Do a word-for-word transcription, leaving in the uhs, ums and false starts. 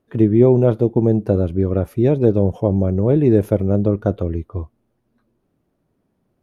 Escribió unas documentadas biografías de don Juan Manuel y de Fernando el Católico.